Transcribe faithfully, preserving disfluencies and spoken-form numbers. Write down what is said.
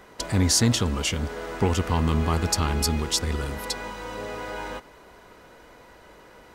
an essential mission brought upon them by the times in which they lived.